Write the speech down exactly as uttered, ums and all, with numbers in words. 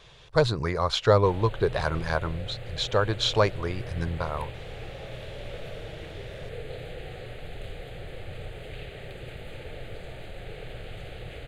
Presently, Ostrello looked at Adam Adams and started slightly and then bowed.